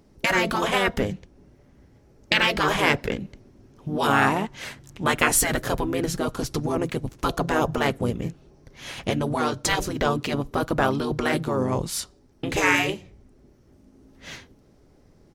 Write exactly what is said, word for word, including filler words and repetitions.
It ain't gonna happen. It ain't gonna happen. Why? Like I said a couple minutes ago, because the world don't give a fuck about black women. And the world definitely don't give a fuck about little black girls. Okay?